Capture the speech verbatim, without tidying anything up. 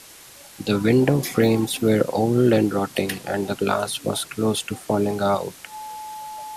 The window frames were old and rotting, and the glass was close to falling out.